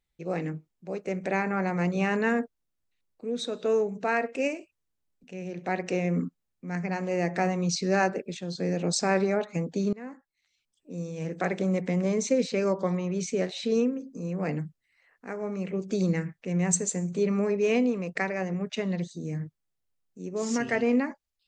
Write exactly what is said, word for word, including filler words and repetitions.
Y bueno, voy temprano a la mañana, cruzo todo un parque, que es el parque más grande de acá de mi ciudad, que yo soy de Rosario, Argentina, y el Parque Independencia, y llego con mi bici al gym y bueno, hago mi rutina, que me hace sentir muy bien y me carga de mucha energía. ¿Y vos, Sí. Macarena?